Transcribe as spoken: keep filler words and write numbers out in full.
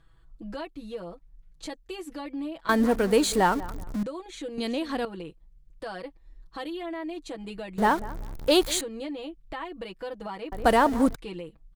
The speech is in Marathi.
गट य छत्तीसगडने आंध्र प्रदेशला दोन शून्यने हरवले, तर हरियाणाने चंडीगढला एक शून्यने टाय ब्रेकरद्वारे पराभूत केले.